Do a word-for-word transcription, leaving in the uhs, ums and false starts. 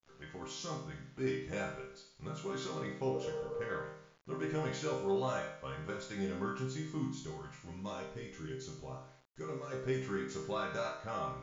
before something big happens. And that's why so many folks are preparing. They're becoming self-reliant by investing in emergency food storage from My Patriot Supply. Go to my patriot supply dot com.